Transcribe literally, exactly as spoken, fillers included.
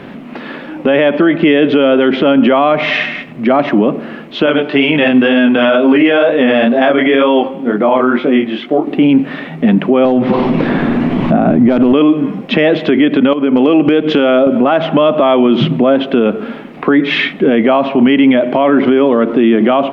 They have three kids, uh, their son Josh, Joshua, seventeen, and then uh, Leah and Abigail, their daughters, ages fourteen and twelve. Uh, got a little chance to get to know them a little bit. Uh, last month I was blessed to preach a gospel meeting at Pottersville, or at the uh, gospel